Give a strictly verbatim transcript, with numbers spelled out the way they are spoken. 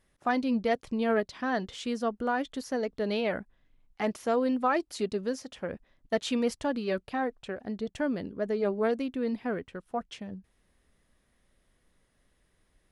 Finding death near at hand, she is obliged to select an heir, and so invites you to visit her, that she may study your character and determine whether you are worthy to inherit her fortune.